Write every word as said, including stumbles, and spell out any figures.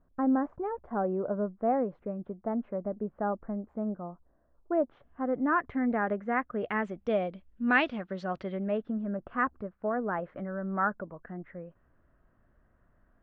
I must now tell you of a very strange adventure that befell Prince Zingle, which, had it not turned out exactly as it did, might have resulted in making him a captive for life in a remarkable country.